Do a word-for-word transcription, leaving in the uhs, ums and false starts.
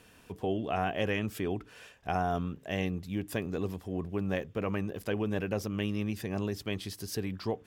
Liverpool uh, at Anfield, um, and you'd think that Liverpool would win that. But, I mean, if they win that, it doesn't mean anything unless Manchester City drop